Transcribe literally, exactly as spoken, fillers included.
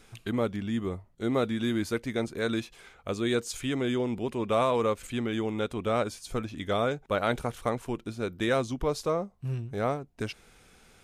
Immer die Liebe, immer die Liebe. Ich sag dir ganz ehrlich, also jetzt vier Millionen brutto da oder vier Millionen netto da, ist jetzt völlig egal. Bei Eintracht Frankfurt ist er der Superstar, mhm. ja, der